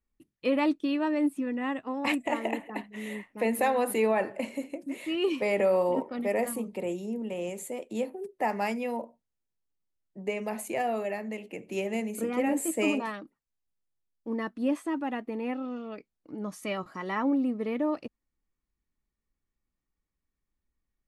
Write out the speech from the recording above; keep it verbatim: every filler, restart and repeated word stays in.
Era el que iba a mencionar hoy, también, también me encanta. Pensamos igual, Sí, nos pero, pero es conectamos. increíble ese y es un tamaño demasiado grande el que tiene, ni siquiera Realmente es como sé. una, una pieza para tener, no sé, ojalá un librero